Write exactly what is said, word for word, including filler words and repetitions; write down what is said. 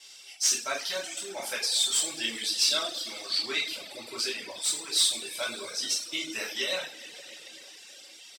C'est pas le cas du tout, en fait. Ce sont des musiciens qui ont joué, qui ont composé les morceaux, et ce sont des fans d'Oasis. Et derrière,